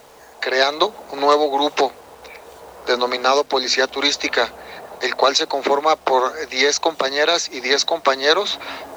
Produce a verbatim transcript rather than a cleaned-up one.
creando un nuevo grupo denominado Policía Turística, el cual se conforma por diez compañeras y diez compañeros